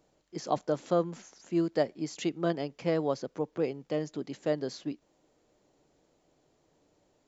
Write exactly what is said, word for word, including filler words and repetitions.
is of the firm view that its treatment and care was appropriate intends to defend the suit